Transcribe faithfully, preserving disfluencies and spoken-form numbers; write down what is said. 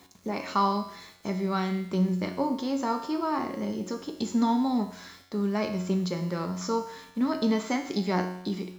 like how everyone thinks that oh gays are okay what, like it's okay, it's normal to like the same gender. So you know in a sense if you are if you